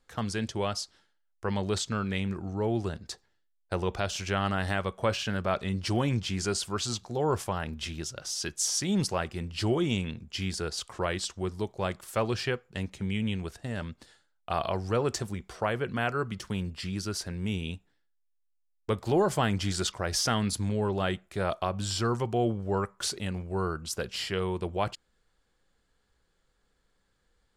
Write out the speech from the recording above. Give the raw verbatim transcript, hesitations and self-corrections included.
comes into us from a listener named Roland. Hello, Pastor John. I have a question about enjoying Jesus versus glorifying Jesus. It seems like enjoying Jesus Christ would look like fellowship and communion with Him, uh, a relatively private matter between Jesus and me. But glorifying Jesus Christ sounds more like uh, observable works and words that show the watch.